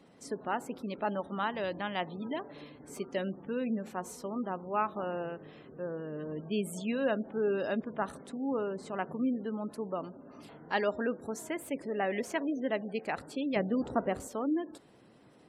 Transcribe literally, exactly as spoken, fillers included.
se passe et qui n'est pas normal dans la ville. C'est un peu une façon d'avoir euh, euh, des yeux un peu, un peu partout euh, sur la commune de Montauban. Alors le procès, c'est que la, le service de la vie des quartiers, il y a deux ou trois personnes